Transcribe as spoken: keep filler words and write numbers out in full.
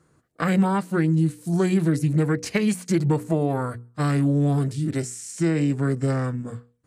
I'm offering you flavors you've never tasted before. I want you to savor them.